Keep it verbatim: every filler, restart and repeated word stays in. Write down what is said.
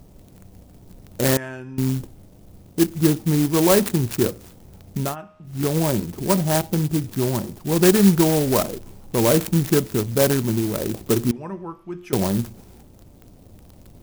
And it gives me relationships, not joins. What happened to joins? Well, they didn't go away. Relationships are better in many ways, but if you want to work with joins,